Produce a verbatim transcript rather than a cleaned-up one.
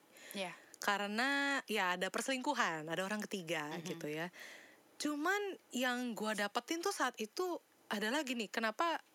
Yeah. Karena ya ada perselingkuhan, ada orang ketiga mm-hmm. gitu ya. Cuman yang gue dapetin tuh saat itu adalah gini, kenapa